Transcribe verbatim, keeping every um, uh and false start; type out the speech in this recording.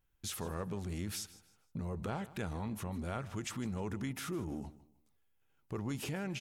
for our beliefs, nor back down from that which we know to be true. But we can